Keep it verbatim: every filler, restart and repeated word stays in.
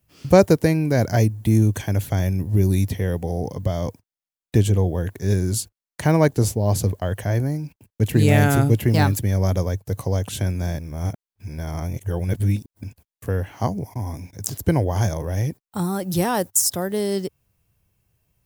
But the thing that I do kind of find really terrible about digital work is kind of like this loss of archiving, which reminds yeah. which reminds yeah. me a lot of like the collection that uh, no, for how long? It's it's been a while, right? Uh, yeah, it started